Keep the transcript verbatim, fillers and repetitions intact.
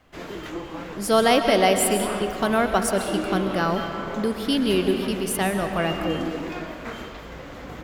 জ্বলাই পেলাইছিল ইখনৰ পাছত সিখন গাঁও দোষী নিৰ্দোষী বিচাৰ নকৰাকৈ